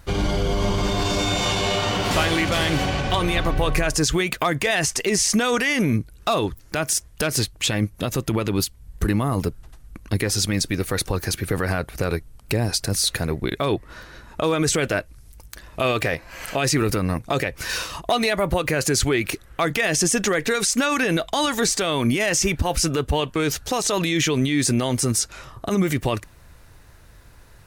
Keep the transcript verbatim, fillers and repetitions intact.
Finally bang, on the Empire Podcast this week, our guest is snowed in. Oh, that's that's a shame. I thought the weather was pretty mild. I guess this means to be the first podcast we've ever had without a guest. That's kind of weird. Oh, oh, I misread that. Oh, okay. Oh, I see what I've done wrong. Okay. On the Empire Podcast this week, our guest is the director of Snowden, Oliver Stone. Yes, he pops into the pod booth, plus all the usual news and nonsense on the movie pod.